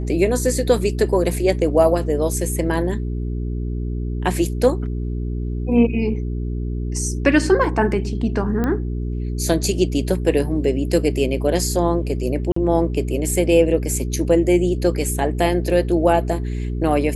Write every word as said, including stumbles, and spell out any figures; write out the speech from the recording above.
fuerte. Yo no sé si tú has visto ecografías de guaguas de doce semanas. ¿Has visto? Eh, pero son bastante chiquitos, ¿no? Son chiquititos, pero es un bebito que tiene corazón, que tiene pulmón, que tiene cerebro, que se chupa el dedito, que salta dentro de tu guata. No, yo